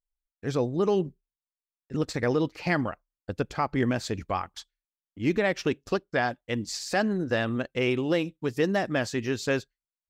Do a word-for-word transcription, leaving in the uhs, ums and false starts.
there's a little, it looks like a little camera at the top of your message box. You can actually click that and send them a link within that message that says,